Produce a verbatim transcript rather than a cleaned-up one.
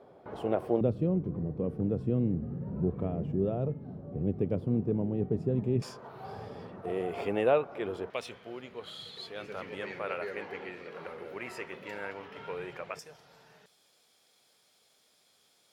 Es una fundación que, como toda fundación, busca ayudar, en este caso un tema muy especial que es eh, generar que los espacios públicos sean también para la gente, que los gurises que tienen algún tipo de discapacidad.